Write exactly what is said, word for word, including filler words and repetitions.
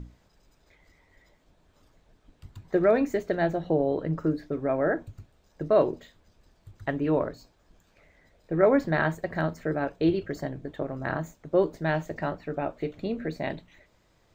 The rowing system as a whole includes the rower, the boat, and the oars. The rower's mass accounts for about eighty percent of the total mass, the boat's mass accounts for about fifteen percent,